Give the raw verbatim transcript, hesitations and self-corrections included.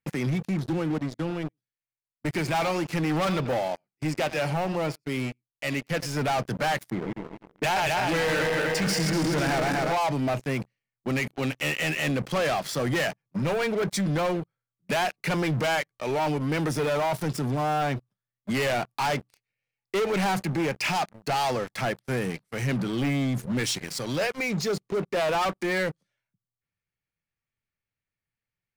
and he keeps doing what he's doing because not only can he run the ball, he's got that home run speed, and he catches it out the backfield. That's where T C U is going to have a problem, I think, when they when in, in the playoffs. So, yeah, knowing what you know, that coming back along with members of that offensive line, yeah, I it would have to be a top dollar type thing for him to leave Michigan. So let me just put that out there.